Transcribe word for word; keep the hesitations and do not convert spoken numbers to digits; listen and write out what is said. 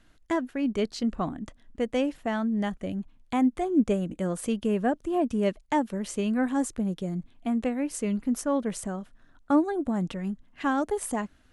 every ditch and pond, but they found nothing. And then Dame Ilse gave up the idea of ever seeing her husband again, and very soon consoled herself, only wondering how the sack